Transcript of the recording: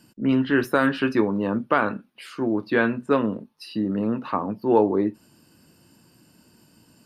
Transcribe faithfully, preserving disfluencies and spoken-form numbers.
明治三十九年半数捐赠启明堂作为